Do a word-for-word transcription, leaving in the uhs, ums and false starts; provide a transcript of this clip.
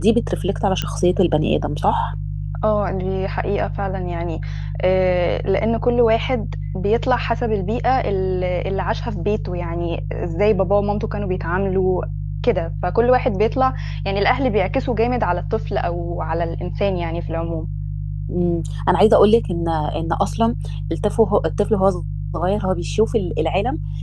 دي بترفلكت على شخصية البني آدم، صح؟ اه دي حقيقة فعلا يعني. آه، لأن كل واحد بيطلع حسب البيئة اللي اللي عاشها في بيته، يعني ازاي باباه ومامته كانوا بيتعاملوا كده، فكل واحد بيطلع يعني الأهل بيعكسوا جامد على الطفل أو على الإنسان يعني في العموم. مم. انا عايزه اقول لك ان ان اصلا الطفل هو الطفل وهو صغير هو بيشوف ال- العالم